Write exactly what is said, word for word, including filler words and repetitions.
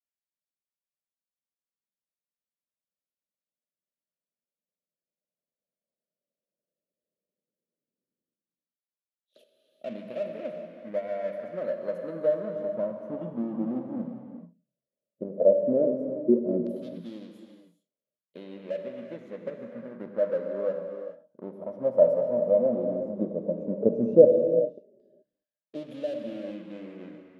Ah, mais grave, grave. Bah, franchement, la, la semaine dernière, j'ai fait un curry de, de légumes. Et franchement, c'est un truc. Et la vérité, je sais pas fait toujours des plats d'ailleurs. Et franchement, ça, ça change vraiment les idées. Quand tu, quand tu cherches au-delà de, de,